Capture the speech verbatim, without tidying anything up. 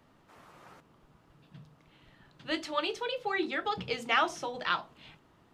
The twenty twenty-four yearbook is now sold out.